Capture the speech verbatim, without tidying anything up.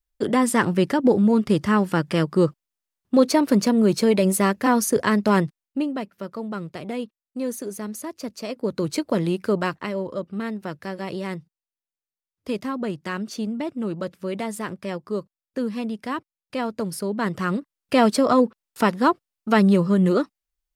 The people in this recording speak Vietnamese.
sự đa dạng về các bộ môn thể thao và kèo cược. một trăm phần trăm người chơi đánh giá cao sự an toàn, minh bạch và công bằng tại đây nhờ sự giám sát chặt chẽ của tổ chức quản lý cờ bạc Isle of Man và Cagayan. Thể thao bảy tám chín bet nổi bật với đa dạng kèo cược, từ handicap, kèo tổng số bàn thắng, kèo châu Âu, phạt góc và nhiều hơn nữa.